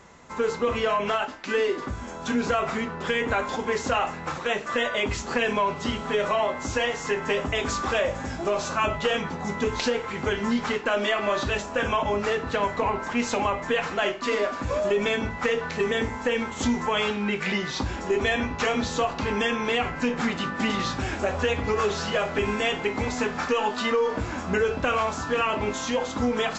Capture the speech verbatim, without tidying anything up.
Fosbury en attelé, tu nous as vu de près, t'as trouvé ça vrai, frais, extrêmement différent. Tu sais, c'était exprès. Dans ce rap game, beaucoup te check, puis veulent niquer ta mère. Moi je reste tellement honnête qu'il y a encore le prix sur ma paire Nike Air. Les mêmes têtes, les mêmes thèmes, souvent ils négligent. Les mêmes gums sortent les mêmes merdes depuis dix piges. La technologie a fait naître des concepteurs au kilo, mais le talent se fait là, donc sur ce coup, merci.